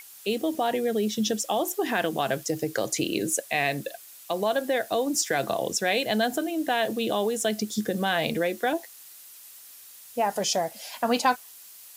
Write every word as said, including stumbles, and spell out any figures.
able-bodied relationships also had a lot of difficulties and a lot of their own struggles, right? And that's something that we always like to keep in mind, right, Brooke? Yeah, for sure. And we talk